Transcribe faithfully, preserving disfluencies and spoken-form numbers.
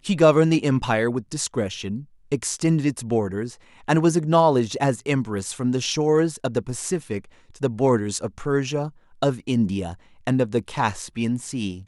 He governed the empire with discretion, extended its borders, and was acknowledged as empress from the shores of the Pacific to the borders of Persia, of India, and of the Caspian Sea.